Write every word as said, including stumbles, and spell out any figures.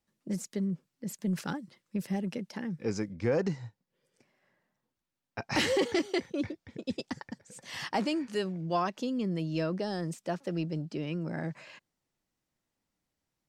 It's been it's been fun. We've had a good time. Is it good? Yes. I think the walking and the yoga and stuff that we've been doing where